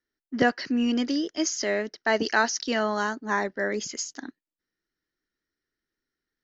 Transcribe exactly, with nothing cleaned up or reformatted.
The community is served by the Osceola Library System.